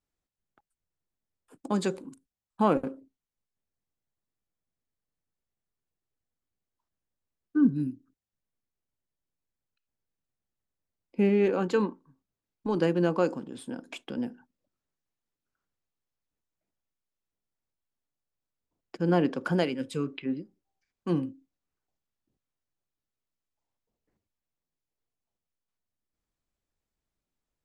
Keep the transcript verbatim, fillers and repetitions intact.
あ、じゃあ、はい。うんうん。へえ、あ、じゃあ、もうだいぶ長い感じですね、きっとね。となるとかなりの上級。うん。